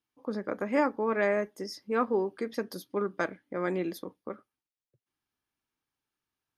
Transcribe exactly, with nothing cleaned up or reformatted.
Kokku segada hea koorejäätis, jahu, küpsetuspulber ja vanillsuhkur.